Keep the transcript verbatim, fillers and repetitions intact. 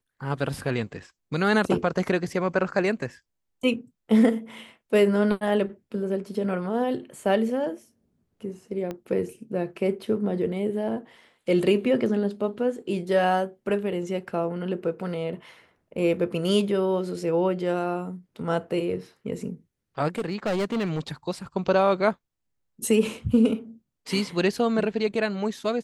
Ah, perros calientes. Bueno, en hartas Sí, partes creo que se llama perros calientes. sí. Pues no, nada, le pues la salchicha normal, salsas, que sería pues la ketchup, mayonesa, el ripio, que son las papas, y ya preferencia de cada uno le puede poner eh, pepinillos o cebolla, tomates y así. Ah, qué rico, allá tienen muchas cosas comparado acá. Sí. Sí, sí, por eso me refería que eran muy suaves.